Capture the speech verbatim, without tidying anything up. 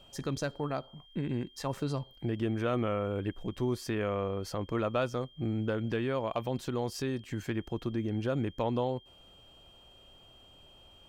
C'est comme ça qu'on l'a. Mmh. C'est en faisant. Les game jams, euh, les protos, c'est, euh, c'est un peu la base. Hein. D'ailleurs, avant de se lancer, tu fais des protos des game jams, mais pendant...